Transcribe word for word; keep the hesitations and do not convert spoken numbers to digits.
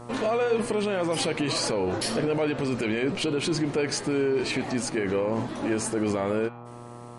Ale wrażenia zawsze jakieś są. Jak najbardziej pozytywnie. Przede wszystkim tekst Świetlickiego jest z tego znany.